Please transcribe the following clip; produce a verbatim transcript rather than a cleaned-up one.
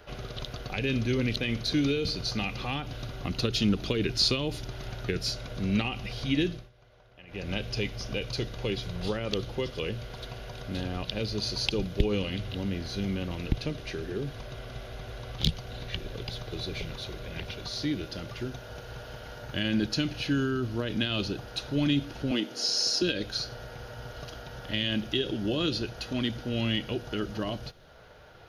I didn't do anything to this. It's not hot. I'm touching the plate itself. It's not heated. And again, that takes that took place rather quickly. Now, as this is still boiling, let me zoom in on the temperature here. Actually, let's position it so we can actually see the temperature. And the temperature right now is at twenty point six, and it was at twenty point, oh, there it dropped.